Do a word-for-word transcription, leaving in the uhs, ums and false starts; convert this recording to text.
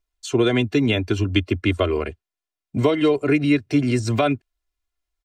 assolutamente niente sul B T P valore. Voglio ridirti gli svantaggi